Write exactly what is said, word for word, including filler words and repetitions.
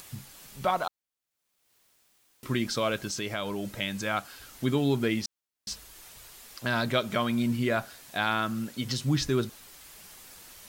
But I'm pretty excited to see how it all pans out with all of these uh, going in here. Um, you just wish there was